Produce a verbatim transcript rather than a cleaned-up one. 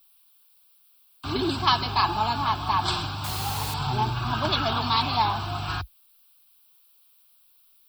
วิธีทาไปตามเขาละทาตามแล้วทำก็เห็นใครลงมาที่เรา